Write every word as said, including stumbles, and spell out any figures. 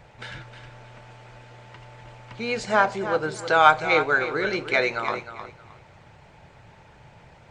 He's happy with his dog. Hey, we're really getting on.